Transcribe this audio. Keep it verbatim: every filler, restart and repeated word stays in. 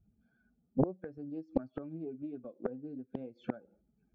Both passengers must strongly agree about whether the fare is right.